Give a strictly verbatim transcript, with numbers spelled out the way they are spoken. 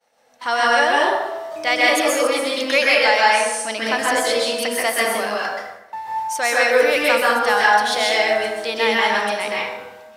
However, Daddy has always given me great advice when it comes to achieving success in work. So I wrote three examples down to share with Dana and Ami tonight.